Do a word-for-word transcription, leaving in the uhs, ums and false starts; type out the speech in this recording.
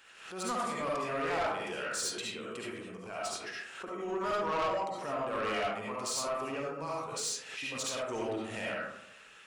There's nothing about the Ariadne there, said Tito, giving him the passage. But you will remember I want the crowned Ariadne by the side of the young Bacchus. She must have golden hair.